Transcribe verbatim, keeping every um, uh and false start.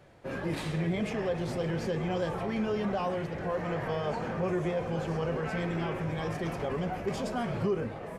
The New Hampshire legislator said, you know, that three million dollars the Department of uh, Motor Vehicles or whatever is handing out from the United States government, it's just not good enough.